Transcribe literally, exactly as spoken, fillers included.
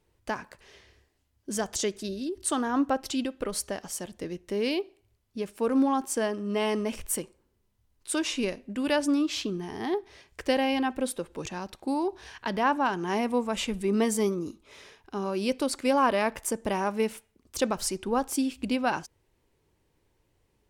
Tak, za třetí, co nám patří do prosté asertivity, je formulace ne, nechci. Což je důraznější ne, které je naprosto v pořádku a dává najevo vaše vymezení. Je to skvělá reakce právě v, třeba v situacích, kdy vás